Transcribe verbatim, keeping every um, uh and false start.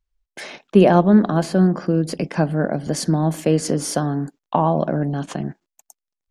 The album also includes a cover of the Small Faces song "All or Nothing".